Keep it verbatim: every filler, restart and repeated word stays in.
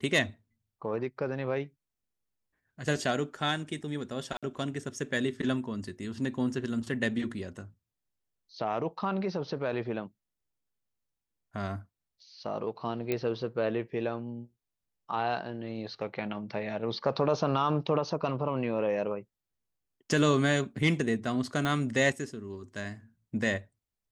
ठीक है। कोई दिक्कत नहीं भाई। अच्छा, शाहरुख खान की तुम ये बताओ, शाहरुख खान की सबसे पहली फिल्म कौन सी थी, उसने कौन सी फिल्म से डेब्यू किया था? शाहरुख खान की सबसे पहली फिल्म। हाँ। शाहरुख खान की सबसे पहली फिल्म। आया नहीं, उसका क्या नाम था यार, उसका थोड़ा सा नाम थोड़ा सा कंफर्म नहीं हो रहा यार भाई। चलो मैं हिंट देता हूँ, उसका नाम दे से शुरू होता है। दे।